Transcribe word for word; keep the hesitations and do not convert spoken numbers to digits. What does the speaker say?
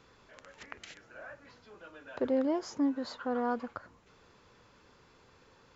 прелестный беспорядок